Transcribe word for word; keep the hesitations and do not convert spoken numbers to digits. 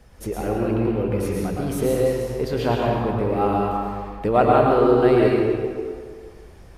algún equipo por el que simpatices, eso ya como que te va, te va armando de un aire